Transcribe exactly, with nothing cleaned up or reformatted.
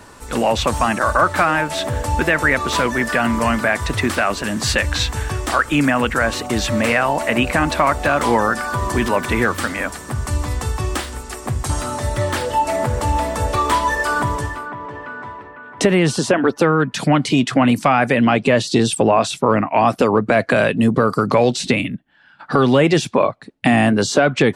You'll also find our archives with every episode we've done going back to two thousand six. Our email address is mail at econtalk dot org. We'd love to hear from you. Today is December third, twenty twenty-five, and my guest is philosopher and author Rebecca Neuberger Goldstein. Her latest book and the subject